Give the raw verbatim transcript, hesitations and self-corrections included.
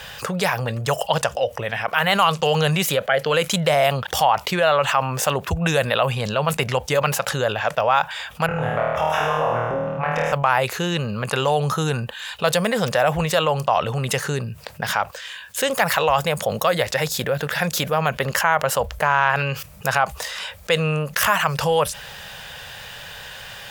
ทุกอย่างเหมือนยกออกจากอกเลยนะครับอ่ะแน่นอนตัวเงินที่เสียไปตัวเลขที่แดงพอร์ตที่เวลาเราทำสรุปทุกเดือนเนี่ยเราเห็นแล้วมันติดลบเยอะมันสะเทือนแหละครับแต่ว่ามันมันจะสบายขึ้นมันจะโล่งขึ้นเราจะไม่ได้สนใจว่าพรุ่งนี้จะลงต่อหรือพรุ่งนี้จะขึ้นนะครับซึ่งการคัทลอสเนี่ยผมก็อยากจะให้คิดว่าทุกท่านคิดว่ามันเป็นค่าประสบการณ์นะครับเป็นค่าทำโทษ